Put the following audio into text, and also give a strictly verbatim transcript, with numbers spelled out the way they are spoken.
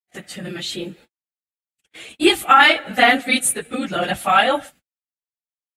to the machine. If I then read the bootloader file,